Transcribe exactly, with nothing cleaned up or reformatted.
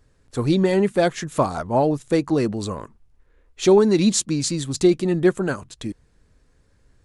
So he manufactured five, all with fake labels on, showing that each species was taken in different altitudes.